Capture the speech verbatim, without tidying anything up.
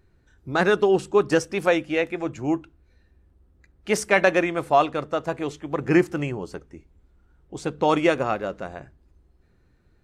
میں نے تو اس کو جسٹیفائی کیا کہ وہ جھوٹ کس کیٹیگری میں فال کرتا تھا کہ اس کے اوپر گرفت نہیں ہو سکتی، اسے توریہ کہا جاتا ہے۔